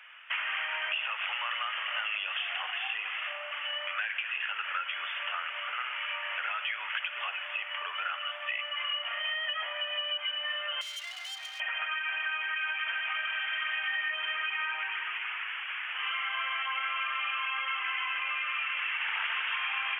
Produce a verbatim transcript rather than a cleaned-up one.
Kitapxuarlarning eng yaxshi tanışı Merkezi Xalq Radiosu tanıtının Radyo Kütüphanesi programması.